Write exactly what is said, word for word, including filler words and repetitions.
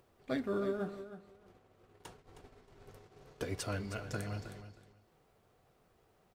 Later. Daytime, Matt Damon.